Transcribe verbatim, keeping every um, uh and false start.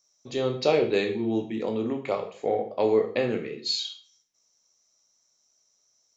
The entire day we will be on the lookout for our enemies.